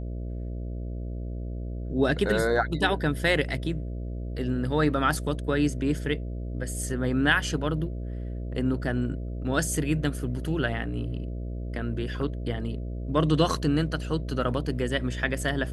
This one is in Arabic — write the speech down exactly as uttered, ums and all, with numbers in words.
واكيد آه السكواد بتاعه يعني كان فارق اكيد. ان هو يبقى معاه سكواد كويس بيفرق، بس ما يمنعش برضو انه كان مؤثر جدا في البطولة يعني. كان بيحط يعني برضو ضغط ان انت تحط ضربات الجزاء، مش حاجة سهلة.